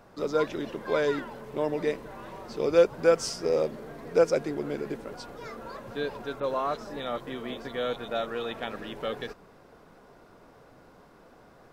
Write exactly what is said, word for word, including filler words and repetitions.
That's actually to play normal game. So that that's uh, that's I think what made a difference. Did, did the loss, you know, a few weeks ago, did that really kind of refocus